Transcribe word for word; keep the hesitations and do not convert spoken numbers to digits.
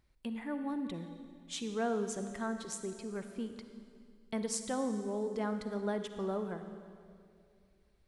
In her wonder, she rose unconsciously to her feet, and a stone rolled down to the ledge below her.